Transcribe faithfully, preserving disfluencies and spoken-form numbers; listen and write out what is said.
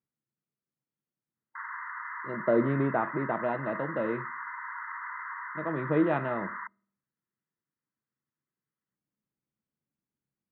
Tự nhiên đi tập đi tập rồi anh lại tốn tiền. Nó có miễn phí cho anh không?